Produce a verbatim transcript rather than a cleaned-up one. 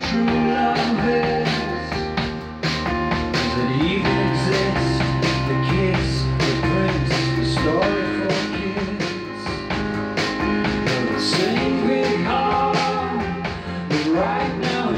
True love is that even exists. The kiss, the prince, the story for kids. The same big heart, but right now